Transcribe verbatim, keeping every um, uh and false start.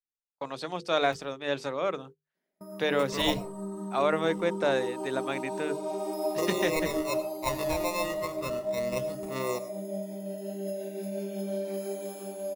conocemos toda la gastronomía de El Salvador, ¿no? Pero sí, ahora me doy cuenta de, de la magnitud.